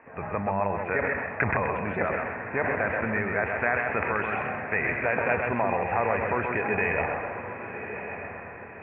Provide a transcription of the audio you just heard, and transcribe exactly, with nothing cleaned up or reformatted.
The, the model to yep. compose new stuff. Yep. That's the new, that's, that's the first phase. That, that's the model. How do I first get the data?